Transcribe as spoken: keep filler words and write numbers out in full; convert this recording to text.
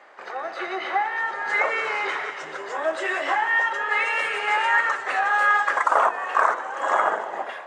Won't you help me? Won't you help me?